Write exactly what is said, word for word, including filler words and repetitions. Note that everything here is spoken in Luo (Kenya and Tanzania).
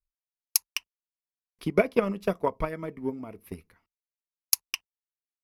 Kibaki manochako apaya maduong' mar Thika.